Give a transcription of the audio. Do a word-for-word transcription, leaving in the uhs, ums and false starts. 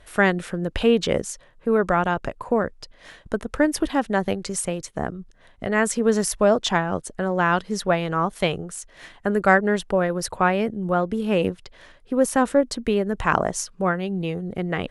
friend from the pages, who were brought up at court. But the prince would have nothing to say to them. And as he was a spoilt child, and allowed his way in all things, and the gardener's boy was quiet and well behaved, he was suffered to be in the palace morning, noon, and night.